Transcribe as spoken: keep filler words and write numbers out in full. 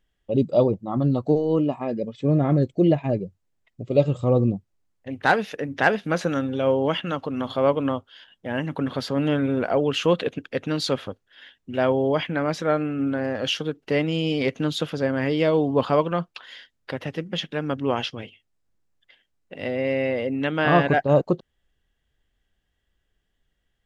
غريب قوي، احنا عملنا كل حاجه، برشلونه عملت كل حاجه وفي الاخر خرجنا. انت عارف انت عارف مثلا لو احنا كنا خرجنا، يعني احنا كنا خسرانين الاول شوط اتنين صفر. لو احنا مثلا الشوط التاني اتنين صفر زي ما هي وخرجنا، كانت هتبقى شكلها مبلوعة شوية. اه، اه، انما لا. كنت كنت